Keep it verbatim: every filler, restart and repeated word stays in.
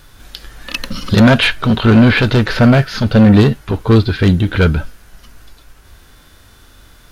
Les matchs contre le Neuchâtel Xamax sont annulés pour cause de faillite du club.